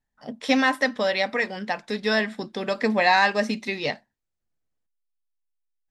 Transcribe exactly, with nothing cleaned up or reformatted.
¿Qué más te podría preguntar tú yo del futuro que fuera algo así trivial?